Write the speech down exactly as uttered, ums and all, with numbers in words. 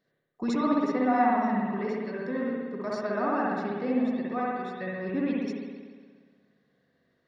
Kui soovite selle ajavahemikul esitada Töötukassale avaldusi, teenuste, toetuste või hüvitist,